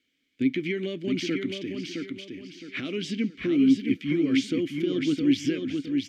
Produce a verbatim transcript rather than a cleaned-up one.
Think of your loved one's circumstances. How does it improve if you are so filled with resentment